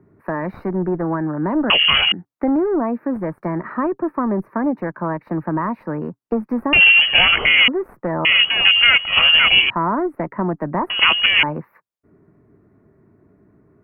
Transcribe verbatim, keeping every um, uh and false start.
Sofa shouldn't be the one remembered. The new life-resistant, high-performance furniture collection from Ashley is designed for the spill paws that come with the best life.